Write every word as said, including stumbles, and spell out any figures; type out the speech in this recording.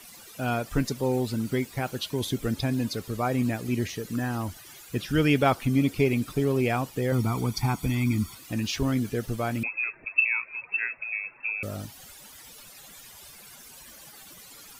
uh, principals and great Catholic school superintendents are providing that leadership now. It's really about communicating clearly out there about what's happening and, and ensuring that they're providing uh,